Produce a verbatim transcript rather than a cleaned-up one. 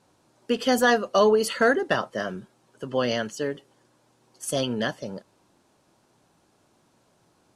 "Because I've always heard about them," the boy answered, saying nothing.